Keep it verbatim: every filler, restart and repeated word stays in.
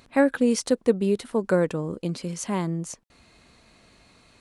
Heracles took the beautiful girdle into his hands.